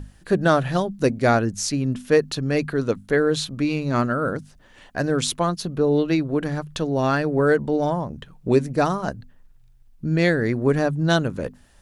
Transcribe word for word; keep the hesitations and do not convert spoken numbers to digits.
could not help that God had seen fit to make her the fairest being on earth, and the responsibility would have to lie where it belonged, with God. Mary would have none of it.